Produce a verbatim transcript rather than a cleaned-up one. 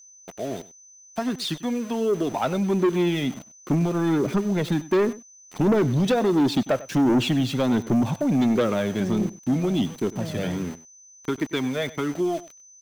사실 지금도 뭐 많은 분들이 근무를 하고 계실 때 정말 무자르듯이 딱 주 오십이 시간을 근무하고 있는가에 대해서는 의문이 있죠, 사실은. 네. 그렇기 때문에 결국